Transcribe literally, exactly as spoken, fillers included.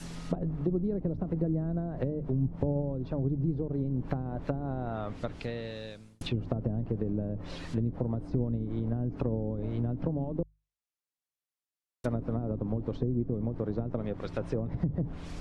Ma devo dire che la stampa italiana è un po', diciamo così, disorientata, perché ci sono state anche del, delle informazioni in altro, in altro modo. L'Internazionale ha dato molto seguito e molto risalto alla mia prestazione.